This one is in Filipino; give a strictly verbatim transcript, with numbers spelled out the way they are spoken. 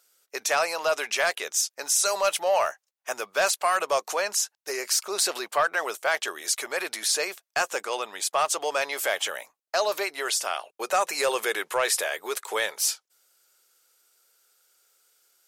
Italian leather jackets, and so much more. And the best part about Quince, they exclusively partner with factories committed to safe, ethical, and responsible manufacturing. Elevate your style without the elevated price tag with Quince.